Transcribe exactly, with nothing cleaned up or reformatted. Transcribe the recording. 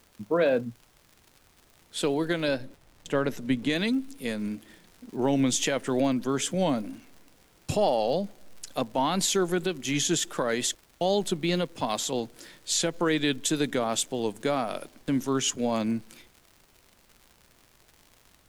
bread. So we're going to start at the beginning in Romans chapter one, verse one. Paul, a bondservant of Jesus Christ, called to be an apostle, separated to the gospel of God. In verse one,